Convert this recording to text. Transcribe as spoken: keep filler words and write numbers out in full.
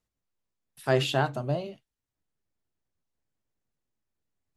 Faz chá também?